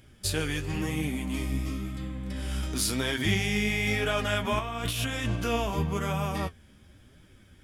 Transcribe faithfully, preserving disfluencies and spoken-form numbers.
Віднині зневіра не бачить добра.